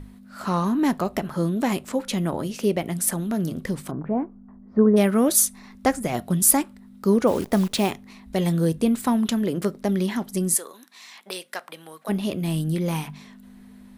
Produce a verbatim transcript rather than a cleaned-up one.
Khó mà có cảm hứng và hạnh phúc cho nổi khi bạn đang sống bằng những thực phẩm rác. Julia Rose, tác giả cuốn sách Cứu rỗi tâm trạng và là người tiên phong trong lĩnh vực tâm lý học dinh dưỡng, đề cập đến mối quan hệ này như là